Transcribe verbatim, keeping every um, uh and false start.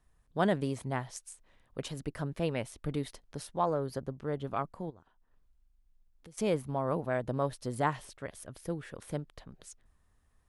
One of these nests, which has become famous, produced the swallows of the Bridge of Arcola. This is, moreover, the most disastrous of social symptoms.